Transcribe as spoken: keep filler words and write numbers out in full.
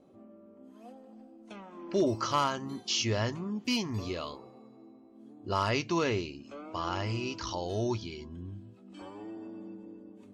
不堪悬鬓影，来对白头吟。